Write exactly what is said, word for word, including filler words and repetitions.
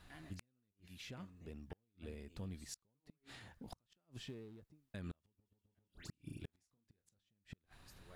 הגיע לפגישה בין בוי לטוני ויסקונטי, הוא חשב שיתאים להם לעבוד. לויסקונטי יצא שם של